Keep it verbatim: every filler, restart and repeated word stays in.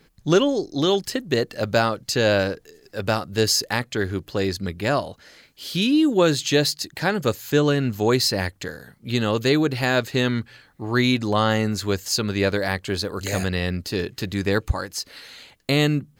Little little tidbit about uh, about this actor who plays Miguel. He was just kind of a fill-in voice actor. You know, they would have him read lines with some of the other actors that were yeah. coming in to to do their parts. And